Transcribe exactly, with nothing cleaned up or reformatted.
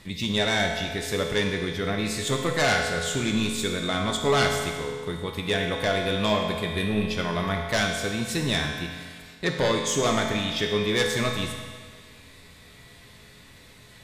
Virginia Raggi che se la prende coi giornalisti sotto casa sull'inizio dell'anno scolastico, coi quotidiani locali del nord che denunciano la mancanza di insegnanti, e poi su Amatrice con diverse notizie